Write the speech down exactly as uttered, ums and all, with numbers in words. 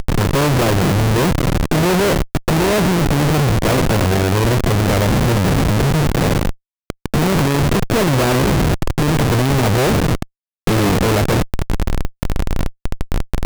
por todos lados del mundo, y luego creas un equilibrio mental alrededor de cada uno de los mundos. Una de estas cualidades tiene que tener una voz eh, o la